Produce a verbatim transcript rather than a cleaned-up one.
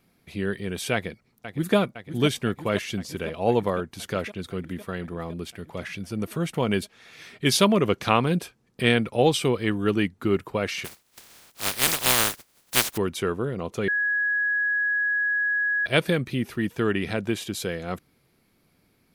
here in a second. We've got listener questions today. All of our discussion is going to be framed around listener questions. And the first one is is somewhat of a comment and also a really good question. Uh, in our Discord server, and I'll tell you, F M P three thirty had this to say after